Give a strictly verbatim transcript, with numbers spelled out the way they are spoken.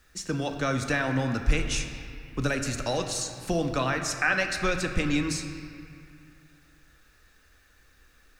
Less than what goes down on the pitch, with the latest odds, form guides and expert opinions.